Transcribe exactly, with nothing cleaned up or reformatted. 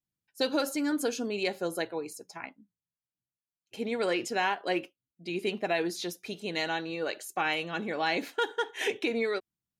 So posting on social media feels like a waste of time. Can you relate to that? Like, do you think that I was just peeking in on you, like spying on your life? Can you relate?